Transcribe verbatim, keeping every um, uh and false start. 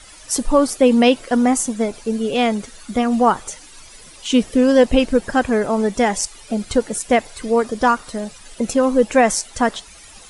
Suppose they make a mess of it in the end, then what? She threw the paper cutter on the desk and took a step toward the doctor until her dress touched